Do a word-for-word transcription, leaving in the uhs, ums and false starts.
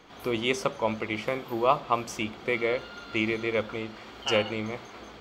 तो ये सब कंपटीशन हुआ, हम सीखते गए धीरे धीरे अपनी जर्नी में।